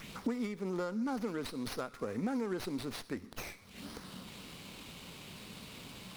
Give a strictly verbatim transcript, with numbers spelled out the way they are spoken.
We even learn mannerisms that way, mannerisms of speech.